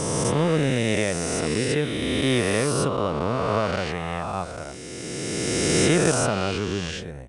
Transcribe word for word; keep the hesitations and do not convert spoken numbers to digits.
персонажи вымышленные.